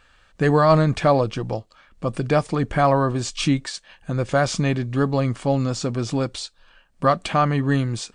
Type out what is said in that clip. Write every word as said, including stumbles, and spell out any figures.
They were unintelligible, but the deathly pallor of his cheeks and the fascinated, dribbling fullness of his lips brought Tommy Reames